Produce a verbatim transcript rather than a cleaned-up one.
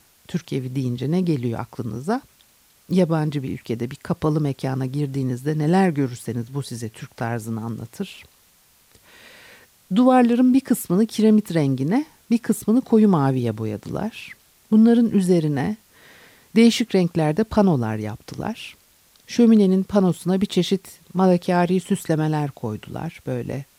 Türk evi deyince ne geliyor aklınıza? Yabancı bir ülkede bir kapalı mekana girdiğinizde neler görürseniz bu size Türk tarzını anlatır. Duvarların bir kısmını kiremit rengine, bir kısmını koyu maviye boyadılar. Bunların üzerine değişik renklerde panolar yaptılar. Şöminenin panosuna bir çeşit malakari süslemeler koydular. Böyle